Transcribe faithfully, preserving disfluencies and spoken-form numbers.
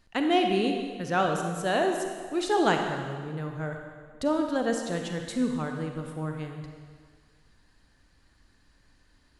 And maybe, as Allison says, we shall like her when we know her. Don't let us judge her too hardly beforehand.